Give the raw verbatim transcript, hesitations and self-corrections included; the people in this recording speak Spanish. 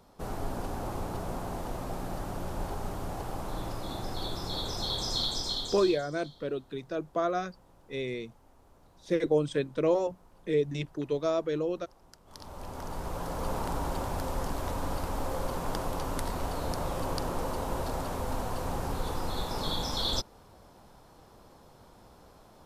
Podía ganar, pero el Crystal Palace eh, se concentró, eh, disputó cada pelota.